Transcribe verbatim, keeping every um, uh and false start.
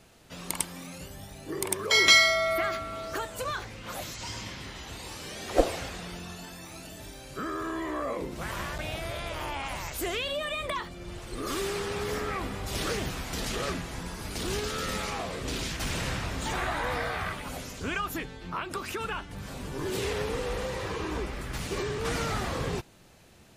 暗黒豹だ。